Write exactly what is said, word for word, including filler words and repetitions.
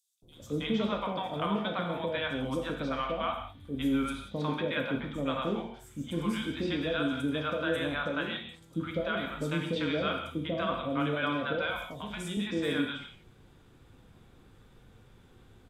C'est une chose importante, avant de mettre un commentaire pour dire que ça ne marche pas et de s'embêter à taper tout plein d'infos, il faut juste essayer déjà de désinstaller et réinstaller QuickTime, DaVinci Resolve, éteindre, rallumer l'ordinateur. En fait, l'idée c'est de